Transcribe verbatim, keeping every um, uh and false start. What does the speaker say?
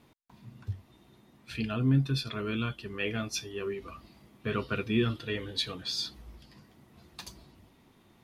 Finalmente se revela que Megan seguía viva, pero perdida entre dimensiones.